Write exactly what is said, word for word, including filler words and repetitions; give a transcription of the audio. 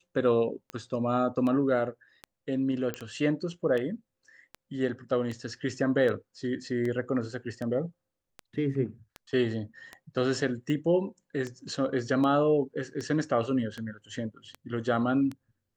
pero pues toma, toma lugar en mil ochocientos por ahí, y el protagonista es Christian Bale. ¿Sí, sí reconoces a Christian Bale? Sí, sí. Sí, sí. Entonces el tipo es, es llamado, es, es en Estados Unidos en mil ochocientos, y lo llaman